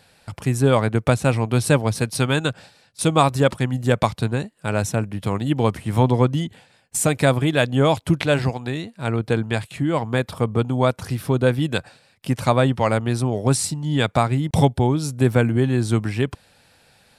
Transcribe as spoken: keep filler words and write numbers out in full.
À priseur et de passage en Deux-Sèvres cette semaine, ce mardi après-midi à Parthenay, à la salle du temps libre, puis vendredi cinq avril à Niort, toute la journée, à l'hôtel Mercure, maître Benoît Triffaut-David, qui travaille pour la maison Rossini à Paris, propose d'évaluer les objets